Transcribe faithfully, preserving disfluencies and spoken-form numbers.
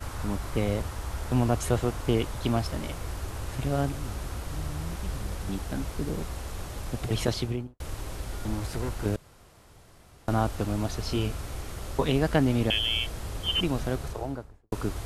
と思って、友達誘って行きましたね。それは、に行ったんですけど、やっぱり久しぶりに、もうすごく、だなって思いましたし、こう映画館で見る、一人もそれこそ音楽すごく